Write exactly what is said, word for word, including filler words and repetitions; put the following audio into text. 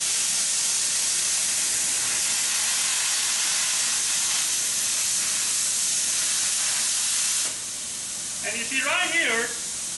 And you see right here,